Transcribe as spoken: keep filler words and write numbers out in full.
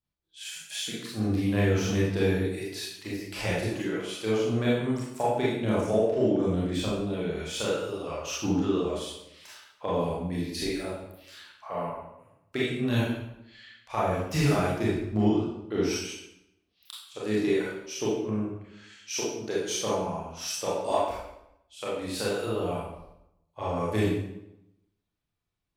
Sfinksen ligner jo sådan et, øh, et, det er et kattedyr. Så det var sådan mellem forbenene og forbrugerne, vi sådan øh, sad og skuttede os og mediterede. Og benene peger direkte mod øst. Så det er der solen, solen den står, står op. Så vi sad og, og vendte